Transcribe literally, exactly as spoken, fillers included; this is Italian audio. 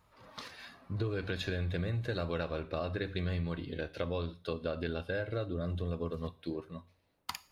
Dove precedentemente lavorava il padre prima di morire, travolto da della terra durante un lavoro notturno.